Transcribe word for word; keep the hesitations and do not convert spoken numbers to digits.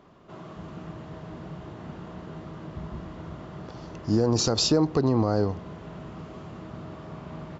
я не совсем понимаю